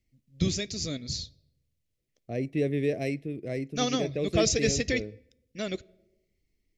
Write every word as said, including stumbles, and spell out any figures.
duzentos anos. Aí tu ia viver... Aí tu, aí tu não, não, até no caso seria cento e oitenta. Não, no...